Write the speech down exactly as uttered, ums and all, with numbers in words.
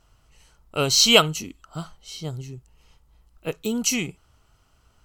呃，西洋剧啊，西洋剧，呃，英剧，